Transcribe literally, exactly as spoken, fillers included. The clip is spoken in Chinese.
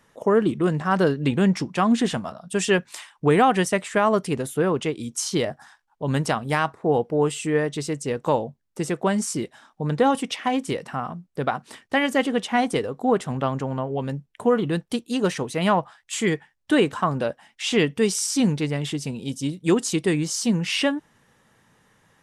queer 理论它的理论主张是什么呢？就是围绕着 sexuality 的所有这一切，我们讲压迫、剥削这些结构、这些关系，我们都要去拆解它，对吧？但是在这个拆解的过程当中呢，我们 queer 理论第一个首先要去对抗的是对性这件事情，以及尤其对于性身